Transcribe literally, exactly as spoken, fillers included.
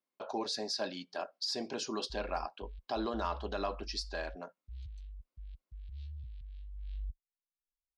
La corsa in salita, sempre sullo sterrato, tallonato dall'autocisterna.